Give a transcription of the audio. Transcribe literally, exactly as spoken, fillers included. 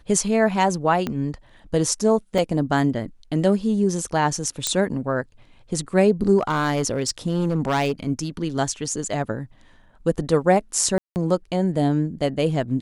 His hair has whitened, but is still thick and abundant, and though he uses glasses for certain work, his gray-blue eyes are as keen and bright and deeply lustrous as ever, with a direct, searching look in them that they have